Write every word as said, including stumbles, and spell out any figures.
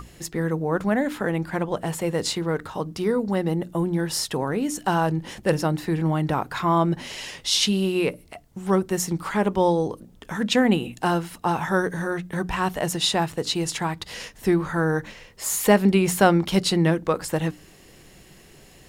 Spirit Award winner for an incredible essay that she wrote called Dear Women, Own Your Stories, uh, that is on food and wine dot com. She wrote this incredible her journey of uh, her, her her path as a chef that she has tracked through her seventy-some kitchen notebooks that have